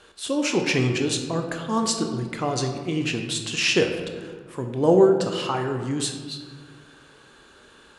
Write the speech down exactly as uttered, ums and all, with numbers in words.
Social changes are constantly causing agents to shift from lower to higher uses.